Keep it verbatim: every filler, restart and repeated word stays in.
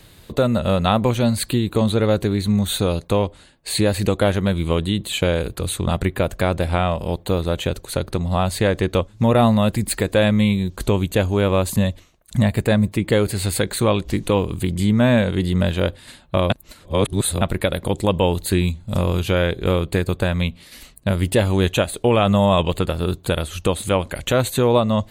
Ten náboženský konzervativizmus, to si asi dokážeme vyvodiť, že to sú napríklad ká dé há, od začiatku sa k tomu hlásia aj tieto morálno-etické témy, kto vyťahuje vlastne nejaké témy týkajúce sa sexuality, to vidíme. Vidíme, že napríklad aj Kotlebovci, že tieto témy vyťahuje časť Olano, alebo teda teraz už dosť veľká časť Olano.